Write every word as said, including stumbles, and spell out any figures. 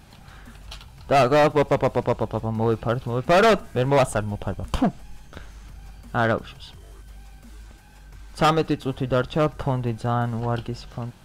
Так, оп, оп, оп, оп, оп, оп, оп, მოვიფაროთ, მოვიფაროთ, ვერ მოვასწარ მოფარება. ფუ. არა უშავს. ცამეტი წუთი დარჩა, ფონდი ძალიან უარგისი ფონდი.